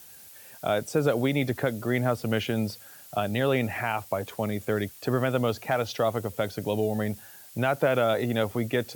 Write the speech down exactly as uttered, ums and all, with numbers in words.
Uh, it says that we need to cut greenhouse emissions uh, nearly in half by twenty thirty to prevent the most catastrophic effects of global warming. Not that, uh, you know, if we get